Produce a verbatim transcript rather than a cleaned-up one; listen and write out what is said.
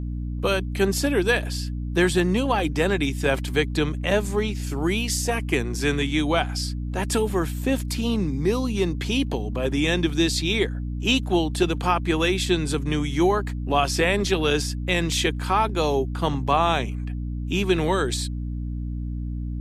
But consider this. There's a new identity theft victim every three seconds in the U S. That's over fifteen million people by the end of this year, equal to the populations of New York, Los Angeles, and Chicago combined. Even worse,